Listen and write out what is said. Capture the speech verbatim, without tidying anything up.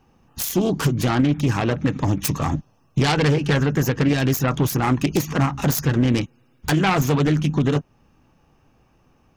सूख जाने की हालत में पहुंच चुका हूं। याद रहे कि हजरत ज़करिया अलैहिस्सलातु वस्सलाम के इस तरह अर्ज करने में अल्लाह अज़्ज़ा वजल की कुदरत